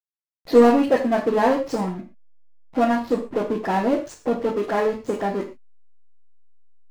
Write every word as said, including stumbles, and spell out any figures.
Su hábitat natural son zonas subtropicales o tropicales secas de